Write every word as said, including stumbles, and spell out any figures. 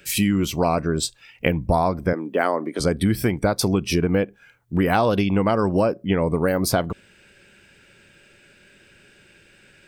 fuse Rodgers and bog them down, because I do think that's a legitimate reality, no matter what, you know, the Rams have